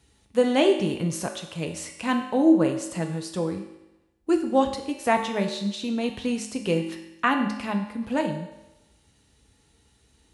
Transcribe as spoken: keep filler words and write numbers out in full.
The lady in such a case can always tell her story, with what exaggeration she may please to give, and can complain.